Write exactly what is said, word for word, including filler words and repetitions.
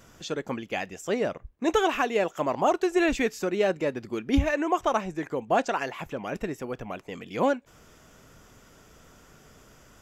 شو رايكم اللي قاعد يصير؟ ننتقل حاليا للقمر مار وتنزل شويه ستوريات قاعده تقول بيها انه مقطع راح ينزل لكم باكر عن الحفله مالتها اللي سويتها مال اثنين مليون.